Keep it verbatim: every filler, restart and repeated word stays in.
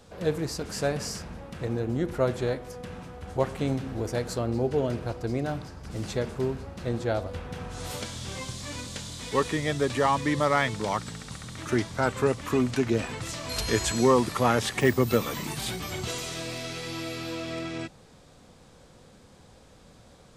Every success in their new project, working with ExxonMobil in Pertamina in Cepu in Java. Working in the Jambi Marang block, Tripatra proved again its world-class capabilities.